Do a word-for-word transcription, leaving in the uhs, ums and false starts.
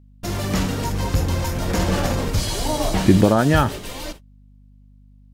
Підбирання.